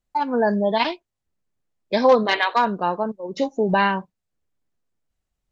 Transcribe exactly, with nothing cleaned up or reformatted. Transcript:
Xem một lần rồi đấy, cái hồi mà nó còn có con gấu trúc phù bao.